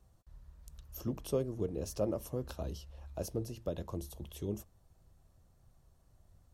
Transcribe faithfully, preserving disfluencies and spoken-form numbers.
Flugzeuge wurden erst dann erfolgreich, als man sich bei der Konstruktion